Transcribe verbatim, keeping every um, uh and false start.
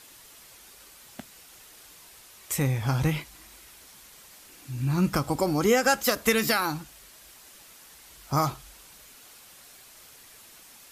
ってあれ、なんかここ盛り上がっちゃってるじゃん。あ、